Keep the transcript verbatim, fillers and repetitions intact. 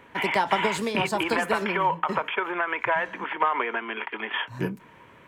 Παγκοσμίως, αυτός δεν είναι. Από τα πιο δυναμικά έτοιμους θυμάμαι, για να είμαι ειλικρινής.